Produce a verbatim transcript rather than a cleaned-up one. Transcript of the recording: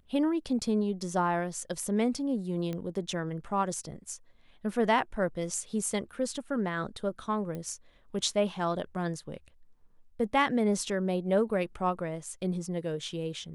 Henry continued desirous of cementing a union with the German Protestants, and for that purpose he sent Christopher Mount to a congress which they held at Brunswick. But that minister made no great progress in his negotiations.